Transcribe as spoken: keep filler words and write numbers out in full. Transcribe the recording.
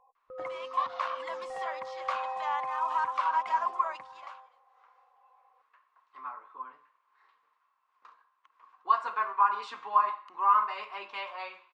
Let me search it to find out how hard I gotta work yet. Am I recording? What's up, everybody? It's your boy Grambe, aka